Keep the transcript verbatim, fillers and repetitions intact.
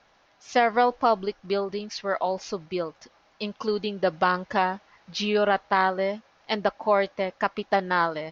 Several public buildings were also built, including the Banca Giurratale and the Corte Capitanale.